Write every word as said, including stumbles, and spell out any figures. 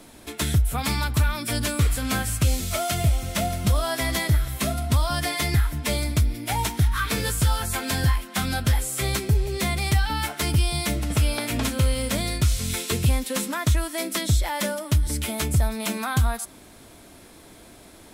From my crown to the roots of my skin. More than enough, more than enough been. I'm the source, I'm the light, I'm the blessing. And it all begins, begins within. You can't twist my truth into shadows. Can't tell me my heart's